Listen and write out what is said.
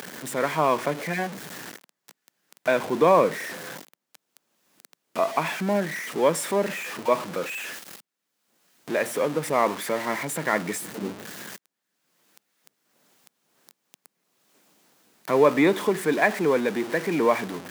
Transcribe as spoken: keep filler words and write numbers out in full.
بصراحة فاكهة. آه خضار. آه احمر واصفر واخضر. لا السؤال ده صعب بصراحة، انا حاسك عجزتني. هو بيدخل في الاكل ولا بيتاكل لوحده؟